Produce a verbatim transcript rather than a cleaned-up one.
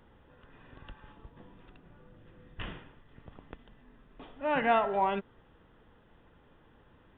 I got one.